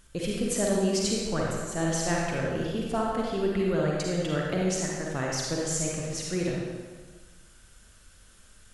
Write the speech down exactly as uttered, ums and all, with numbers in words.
If he could settle these two points satisfactorily, he thought that he would be willing to endure any sacrifice for the sake of his freedom.